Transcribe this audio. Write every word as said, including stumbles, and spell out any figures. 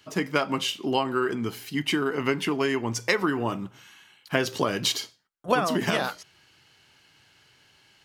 take that much longer in the future eventually once everyone has pledged. Well, once we have... yeah.